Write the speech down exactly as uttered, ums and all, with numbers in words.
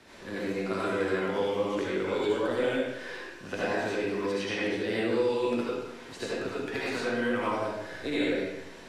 and everything got under their bones, so you know what was working. But that's when you always change the angle, put, put the pixels under and all that. Anyway.